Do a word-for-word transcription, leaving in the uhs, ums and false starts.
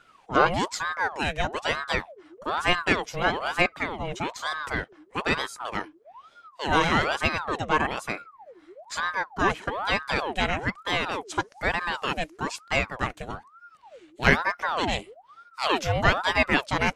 많이 친구들 연구자들 군생들 중앙 의사평 공주 지인들 모델했습니다. 이와야 의사는 모두 발언해서 중국과 현대과 연결을 확대하는 첫 걸음을 내딛고 싶다고 밝히고 영국 국민이 이 중간점의 발전은